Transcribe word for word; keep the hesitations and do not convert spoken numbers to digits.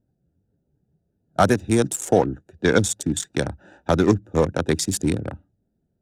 Att ett helt folk, det östtyska, hade upphört att existera.